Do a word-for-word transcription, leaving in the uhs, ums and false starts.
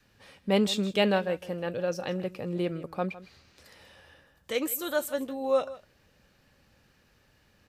Menschen generell kennenlernt oder so Einblick in Leben bekommt. Denkst du, dass wenn du